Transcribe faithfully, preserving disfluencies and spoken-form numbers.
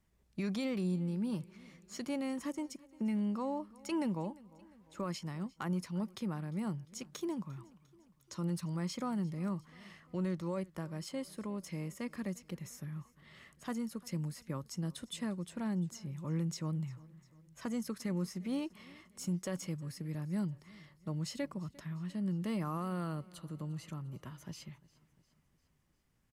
육일이이 님이 수디는 사진 찍는 거, 찍는 거 좋아하시나요? 아니, 정확히 말하면 찍히는 거요. 저는 정말 싫어하는데요. 오늘 누워있다가 실수로 제 셀카를 찍게 됐어요. 사진 속 제 모습이 어찌나 초췌하고 초라한지 얼른 지웠네요. 사진 속 제 모습이 진짜 제 모습이라면 너무 싫을 것 같아요 하셨는데, 아, 저도 너무 싫어합니다, 사실.